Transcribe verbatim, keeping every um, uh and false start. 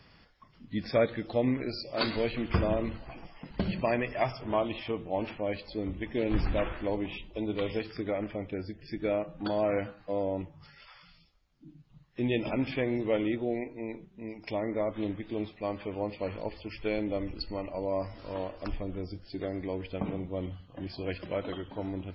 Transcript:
die Zeit gekommen ist, einen solchen Plan, ich meine, erstmalig für Braunschweig zu entwickeln. Es gab, glaube ich, Ende der sechziger, Anfang der siebziger mal äh, in den Anfängen Überlegungen, einen Kleingartenentwicklungsplan für Braunschweig aufzustellen. Damit ist man aber äh, Anfang der siebziger, glaube ich, dann irgendwann nicht so recht weitergekommen und hat